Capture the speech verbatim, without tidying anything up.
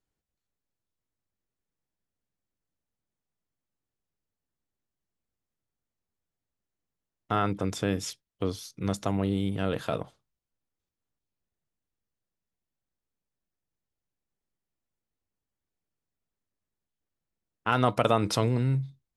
Ah, entonces, pues no está muy alejado. Ah, no, perdón, son